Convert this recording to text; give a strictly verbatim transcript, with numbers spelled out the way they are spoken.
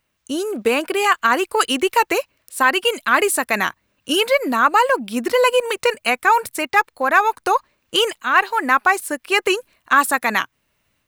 ᱤᱧ ᱵᱮᱝᱠ ᱨᱮᱭᱟᱜ ᱟᱹᱨᱤ ᱠᱚ ᱤᱫᱤ ᱠᱟᱛᱮ ᱥᱟᱹᱨᱤᱜᱮᱧ ᱟᱹᱲᱤᱥ ᱟᱠᱟᱱᱟ ᱾ ᱤᱧᱨᱮᱱ ᱱᱟᱵᱟᱞᱚᱠ ᱜᱤᱫᱽᱨᱟᱹ ᱞᱟᱹᱜᱤᱫ ᱢᱤᱫᱴᱟᱝ ᱮᱠᱟᱣᱩᱱᱴ ᱥᱮᱴᱼᱟᱯ ᱠᱚᱨᱟᱣ ᱚᱠᱛᱚ ᱤᱧ ᱟᱨᱦᱚᱸ ᱱᱟᱯᱟᱭ ᱥᱟᱹᱠᱭᱟᱹᱛ ᱤᱧ ᱟᱸᱥ ᱟᱠᱟᱱᱟ ᱾